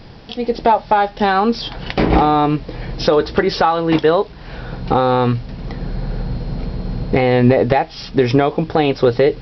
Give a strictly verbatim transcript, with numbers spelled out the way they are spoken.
I think it's about five pounds, um, so it's pretty solidly built, um, and that's there's no complaints with it.